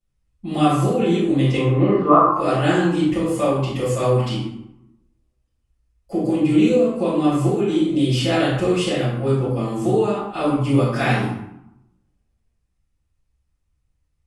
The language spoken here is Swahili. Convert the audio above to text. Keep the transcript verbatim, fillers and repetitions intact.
Mwavuli umetengenezwa kwa rangi tofauti tofauti. Kukunjuliwa kwa mwavuli ni ishara tosha ya kuwepo kwa mvua au jua kali.